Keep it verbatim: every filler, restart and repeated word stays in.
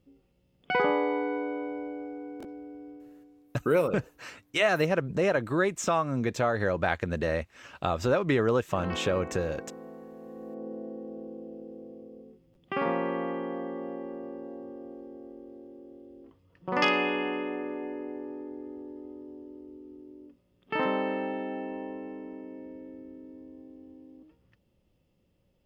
Really? Yeah, they had a they had a great song on Guitar Hero back in the day. Uh, so that would be a really fun show to. to...